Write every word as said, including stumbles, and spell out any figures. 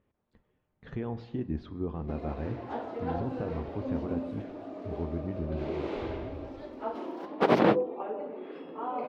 Créanciers des souverains navarrais, ils entament un procès relatif aux revenus de Nemours.